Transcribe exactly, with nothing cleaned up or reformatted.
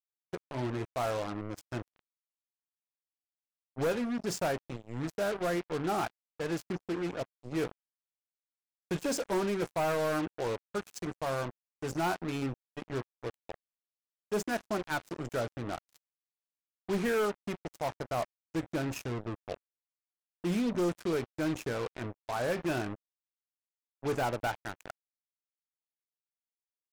to own a firearm in this country. Whether you decide to use that right or not, that is completely up to you. So just owning a firearm or purchasing a firearm does not mean that you're forceful. This next one absolutely drives me nuts. We hear people talk about the gun show loophole. You can go to a gun show and buy a gun without a background check.